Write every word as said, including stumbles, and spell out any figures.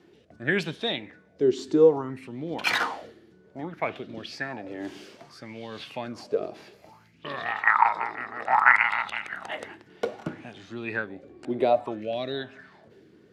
And here's the thing, there's still room for more. I mean, we could probably put more sand in here, some more fun stuff. That's really heavy. We got the water